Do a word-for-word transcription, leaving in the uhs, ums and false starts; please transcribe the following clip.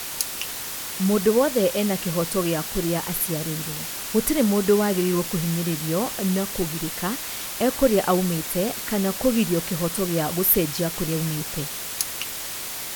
Mundu wothe ena kihoto gya kuria aciarirwo. Gutire mundu wagirirwo kuhinyiririo na kugirika ekuria aumite kana kugirio kihoto gya gucenjia kuria aumite.